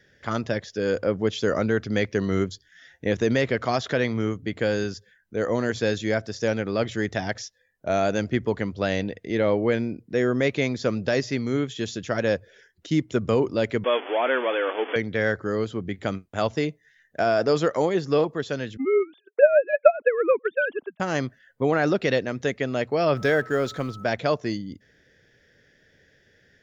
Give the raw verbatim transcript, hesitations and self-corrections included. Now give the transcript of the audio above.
context uh, of which they're under to make their moves. If they make a cost-cutting move because their owner says you have to stay under the luxury tax, uh, then people complain. You know, when they were making some dicey moves just to try to keep the boat like above water while they were hoping Derrick Rose would become healthy, uh, those are always low percentage moves. I thought they were low percentage at the time, but when I look at it and I'm thinking like, well, if Derrick Rose comes back healthy,